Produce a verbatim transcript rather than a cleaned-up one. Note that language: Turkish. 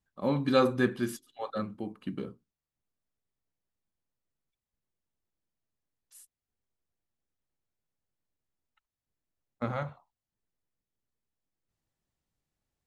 Ama biraz depresif modern pop gibi. Aha.